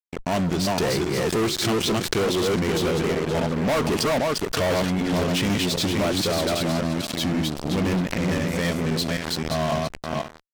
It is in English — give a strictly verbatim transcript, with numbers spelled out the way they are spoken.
On this day, at first concept pills was made available on the market, causing uh, changes to lifestyles to women and families. Uh,